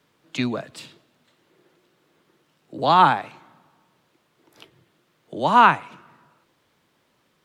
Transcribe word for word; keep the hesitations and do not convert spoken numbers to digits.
do it. Why? Why?